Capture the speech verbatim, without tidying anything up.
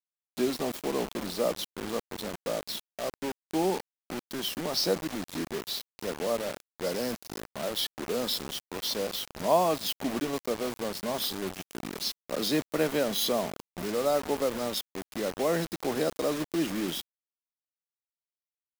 Eles não foram autorizados pelos aposentados. Adotou o T C U uma série de medidas que agora garante maior segurança nos processos. Nós descobrimos através das nossas auditorias. Fazer prevenção, melhorar a governança, porque agora a gente correr atrás do prejuízo.